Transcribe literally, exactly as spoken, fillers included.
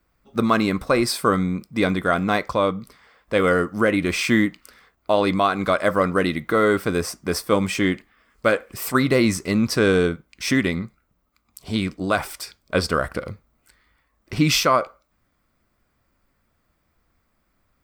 the money in place from the underground nightclub. They were ready to shoot. Ollie Martin got everyone ready to go for this this film shoot. But three days into shooting, he left as director. He shot